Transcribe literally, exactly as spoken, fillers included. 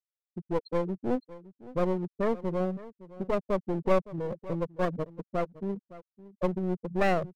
Your services, whether you pray for them, you got something definite in the form of the self-peace and the use of love.